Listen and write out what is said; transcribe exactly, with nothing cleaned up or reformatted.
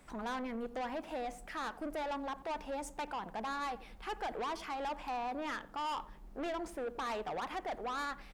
ของเราเนี่ยมีตัวให้เทสค่ะคุณเจลองรับตัวเทสไปก่อนก็ได้ถ้าเกิดว่าใช้แล้วแพ้เนี่ยก็ไม่ต้องซื้อไปแต่ว่าถ้าเกิดว่า